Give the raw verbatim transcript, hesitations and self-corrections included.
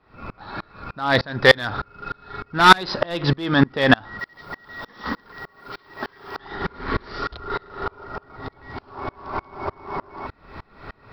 Nice antenna. Nice X-beam antenna.